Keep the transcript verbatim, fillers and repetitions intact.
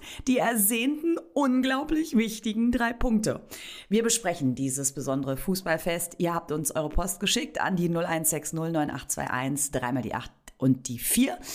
Die ersehnten, unglaublich wichtigen drei Punkte. Wir besprechen dieses besondere Fußballfest. Ihr habt uns eure Post geschickt an die null eins sechs null neun acht zwei eins, dreimal die acht und die vier.